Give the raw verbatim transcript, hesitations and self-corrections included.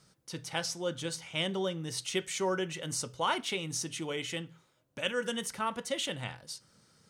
to Tesla just handling this chip shortage and supply chain situation better than its competition has.